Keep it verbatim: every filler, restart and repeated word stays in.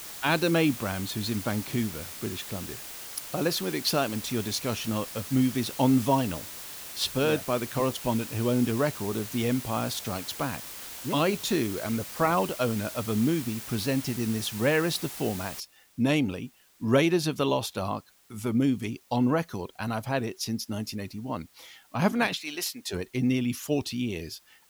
Adam Abrams, who's in Vancouver, British Columbia. I listened with excitement to your discussion of, of movies on vinyl, spurred yeah. by the correspondent who owned a record of The Empire Strikes Back. Yeah. I, too, am the proud owner of a movie presented in this rarest of formats, namely Raiders of the Lost Ark, the movie, on record, and I've had it since nineteen eighty-one. I haven't actually listened to it in nearly forty years,